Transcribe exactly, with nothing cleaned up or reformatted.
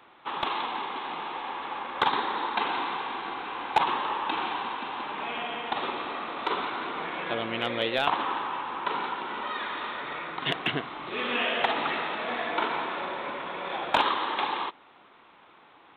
Está dominando ahí ya.